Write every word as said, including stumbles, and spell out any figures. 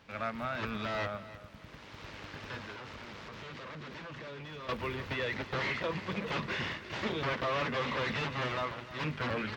grama en la... que ha venido la policía y que estamos a punto de acabar con cualquier programa.